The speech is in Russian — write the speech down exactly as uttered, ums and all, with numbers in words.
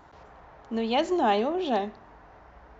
ну я знаю уже